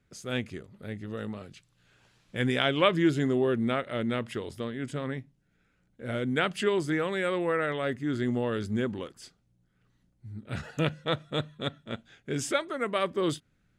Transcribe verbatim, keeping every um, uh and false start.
Thank you. Thank you very much. And the, I love using the word nu- uh, nuptials, don't you, Tony? Uh, nuptials, the only other word I like using more is niblets. There's something about those